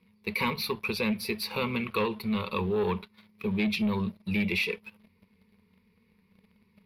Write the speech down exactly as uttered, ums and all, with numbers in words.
the Council presents its Herman Goldner Award for Regional Leadership.